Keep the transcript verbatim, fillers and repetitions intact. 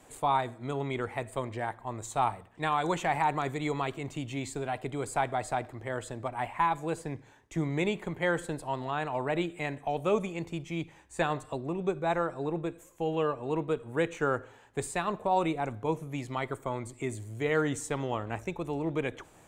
five millimeter headphone jack on the side. Now, I wish I had my VideoMic N T G so that I could do a side-by-side comparison, but I have listened to many comparisons online already, and although the N T G sounds a little bit better, a little bit fuller, a little bit richer, the sound quality out of both of these microphones is very similar, and I think with a little bit of